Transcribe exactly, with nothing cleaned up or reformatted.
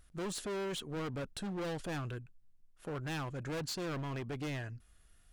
Those fears were but too well founded, for now the dread ceremony began.